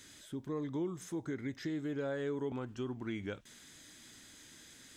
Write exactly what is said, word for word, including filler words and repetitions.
Sopra il golfo che riceve da Euro maggior briga.